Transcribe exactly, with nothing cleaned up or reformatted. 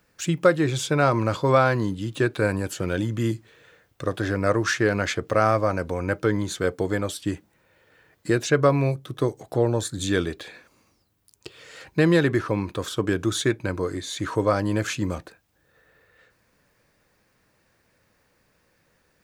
V případě, že se nám na chování dítěte něco nelíbí, protože narušuje naše práva nebo neplní své povinnosti, je třeba mu tuto okolnost sdělit. Neměli bychom to v sobě dusit nebo i si chování nevšímat.